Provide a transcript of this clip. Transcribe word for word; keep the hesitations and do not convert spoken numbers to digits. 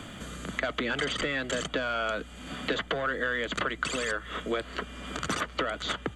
Copy. Understand that uh, this border area is pretty clear with threats.